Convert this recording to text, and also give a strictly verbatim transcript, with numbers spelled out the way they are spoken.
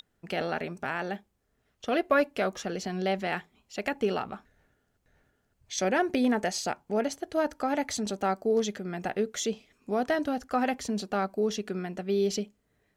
kellarin päälle. Se oli poikkeuksellisen leveä sekä tilava. Sodan piinatessa vuodesta tuhatkahdeksansataakuusikymmentäyksi vuoteen tuhatkahdeksansataakuusikymmentäviisi